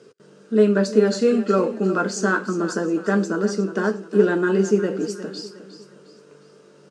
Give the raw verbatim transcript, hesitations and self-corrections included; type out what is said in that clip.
La investigació inclou conversar amb els habitants de la ciutat i l'anàlisi de pistes.